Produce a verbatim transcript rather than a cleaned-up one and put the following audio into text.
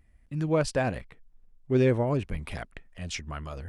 "In the west attic, where they have always been kept," answered my mother.